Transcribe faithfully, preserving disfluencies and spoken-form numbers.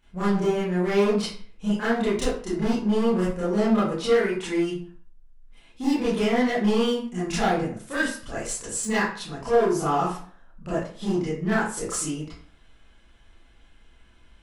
One day in a rage, he undertook to beat me with the limb of a cherry tree. He began at me and tried in the first place to snatch my clothes off, but he did not succeed.